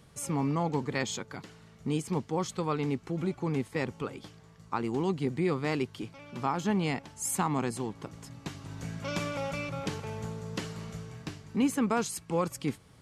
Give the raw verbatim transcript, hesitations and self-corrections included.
smo mnogo grešaka. Nismo poštovali ni publiku ni fair play. Ali ulog je bio veliki. Važan je samo rezultat. Nisam baš sportski